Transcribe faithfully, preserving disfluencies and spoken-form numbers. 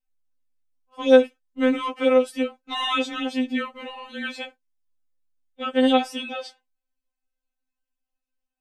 Joder, menudo perros, tío. No, eso no sí, tío, pero yo qué sé. Las peñas las tiendas.